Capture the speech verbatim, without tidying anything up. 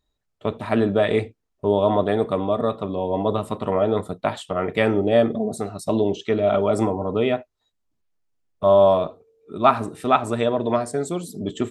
تقعد تحلل بقى ايه، هو غمض عينه كام مره، طب لو غمضها فتره معينه وما فتحش معنى كده انه نام، او مثلا حصل له مشكله او ازمه مرضيه. اه، لحظه في لحظه هي برضو معاها سنسورز بتشوف